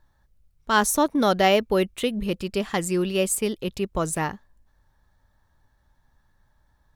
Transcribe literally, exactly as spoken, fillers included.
পাছত নদায়ে পৈতৃক ভেটিতে সাজি উলিয়াইছিল এটি পঁজা